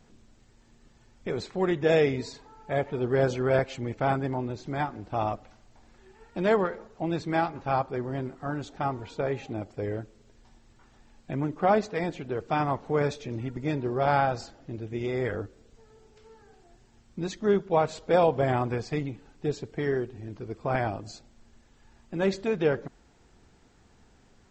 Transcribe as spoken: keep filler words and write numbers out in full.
It was forty days after the resurrection. We find them on this mountaintop. And they were on this mountaintop. They were in earnest conversation up there. And when Christ answered their final question, He began to rise into the air. And this group watched spellbound as He disappeared into the clouds. And they stood there